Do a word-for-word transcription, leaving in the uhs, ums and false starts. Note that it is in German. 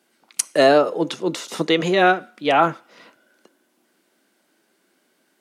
Äh, und, und von dem her, ja,